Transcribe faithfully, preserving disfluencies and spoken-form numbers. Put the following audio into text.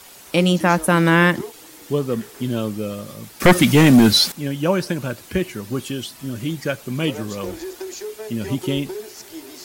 Any thoughts on that? Well, the you know the perfect game is you know you always think about the pitcher, which is you know he's got the major role. You know he can't